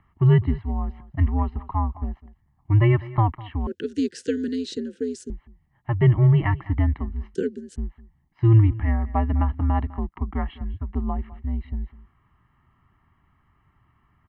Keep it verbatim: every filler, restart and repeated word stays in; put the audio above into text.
religious wars, and wars of conquest, when they have stopped short of the extermination of races, have been only accidental disturbances, soon repaired by the mathematical progression of the life of nations.